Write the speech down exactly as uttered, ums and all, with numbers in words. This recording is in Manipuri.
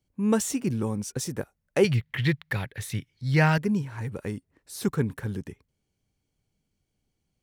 ꯃꯁꯤꯒꯤ ꯂꯣꯟꯆ ꯑꯁꯤꯗ ꯑꯩꯒꯤ ꯀ꯭ꯔꯦꯗꯤꯠ ꯀꯥꯔꯗ ꯑꯁꯤ ꯌꯥꯒꯅꯤ ꯍꯥꯏꯕ ꯑꯩ ꯁꯨꯛꯈꯟ-ꯈꯜꯂꯨꯗꯦ ꯫